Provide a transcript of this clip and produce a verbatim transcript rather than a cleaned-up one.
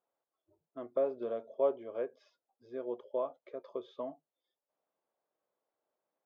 Impasse de la Croix du Retz, zéro trois, quatre cents